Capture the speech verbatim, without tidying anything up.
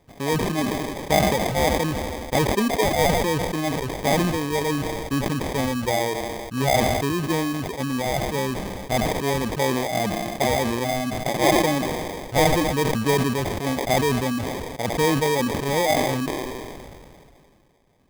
coordinate stuff that happened. I think that Astros fans are starting to really be concerned that you have three games and the Astros have scored a total of five runs. The offense hasn't looked good to this point other than a third day in playoff.